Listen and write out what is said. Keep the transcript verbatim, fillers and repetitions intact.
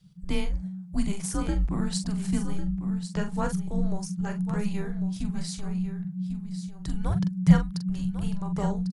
Then, with a sudden burst of feeling that was almost like prayer, he resumed, "Do not tempt me, Amabel,